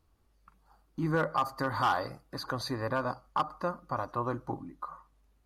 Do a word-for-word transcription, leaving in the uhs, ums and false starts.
Ever After High es considerada apta para todo el público.